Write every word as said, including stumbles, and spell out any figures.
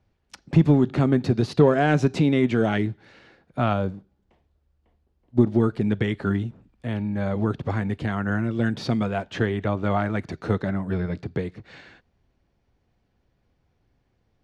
people would come into the store. As a teenager, I uh, would work in the bakery and uh, worked behind the counter, and I learned some of that trade, although I like to cook, I don't really like to bake.